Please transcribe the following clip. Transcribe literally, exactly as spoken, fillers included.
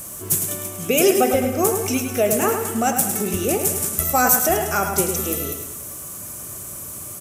Bell button को click करना मत भूलिए फास्टर अपडेट के लिए।